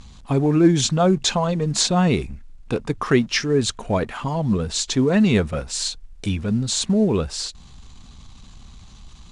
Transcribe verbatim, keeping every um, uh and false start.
I will lose no time in saying that the creature is quite harmless to any of us, even the smallest.